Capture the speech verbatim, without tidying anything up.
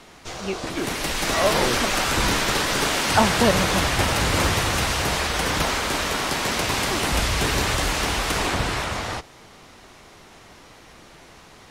You. Oh, come on. Oh, good.